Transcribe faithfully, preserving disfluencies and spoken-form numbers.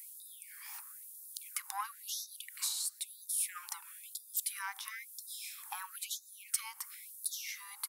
The boy we stole from the middle of the object, and we just wanted should